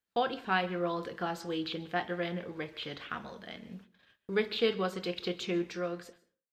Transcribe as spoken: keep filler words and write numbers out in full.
forty-five-year-old Glaswegian veteran Richard Hamilton. Richard was addicted to drugs